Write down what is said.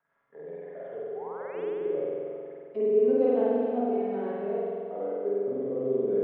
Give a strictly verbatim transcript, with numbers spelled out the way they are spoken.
Entiendo que el nazismo no tiene nada que ver. A ver, esto mismo es duda.